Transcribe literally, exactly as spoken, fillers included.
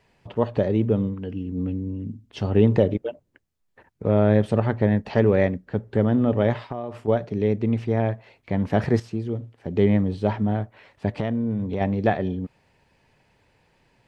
تروح تقريبا من ال... من شهرين تقريبا. آه، هي بصراحة كانت حلوة يعني، كنت كمان رايحها في وقت اللي هي الدنيا فيها كان في آخر السيزون، فالدنيا مش زحمة. فكان يعني لا